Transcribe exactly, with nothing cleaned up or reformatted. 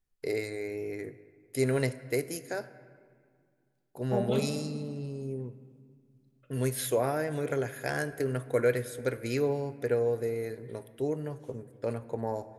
eh, tiene una estética como Ujú. muy, muy suave, muy relajante, unos colores súper vivos, pero de nocturnos, con tonos como